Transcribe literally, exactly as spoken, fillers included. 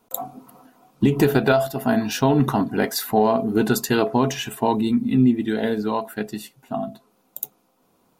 Liegt der Verdacht auf einen Schoen-Komplex vor, wird das therapeutische Vorgehen individuell sorgfältig geplant.